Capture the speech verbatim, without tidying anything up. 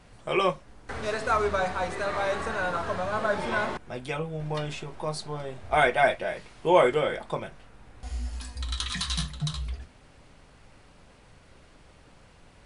Hello? Yeah, let's start with my high style vibes and I come on vibes now. My girl home boy, she a cuss boy. Alright, alright, alright. Don't worry, don't worry, I'm coming.